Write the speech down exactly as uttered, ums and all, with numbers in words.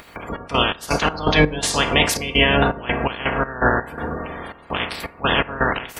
But sometimes I'll do just like mixed media, like whatever, like whatever I